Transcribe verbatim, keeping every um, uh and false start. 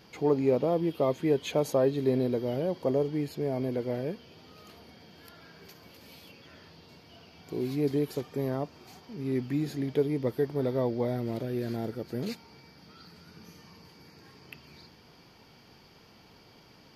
छोड़ दिया था। अब ये काफ़ी अच्छा साइज लेने लगा है और कलर भी इसमें आने लगा है। तो ये देख सकते हैं आप, ये बीस लीटर की बकेट में लगा हुआ है हमारा ये अनार का पेड़।